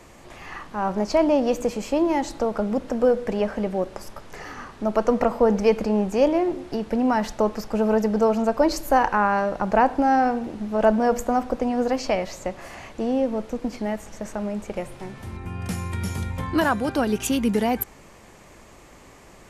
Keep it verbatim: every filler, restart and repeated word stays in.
Вначале есть ощущение, что как будто бы приехали в отпуск, но потом проходит две-три недели, и понимаешь, что отпуск уже вроде бы должен закончиться, а обратно в родную обстановку ты не возвращаешься. И вот тут начинается все самое интересное. На работу Алексей добирается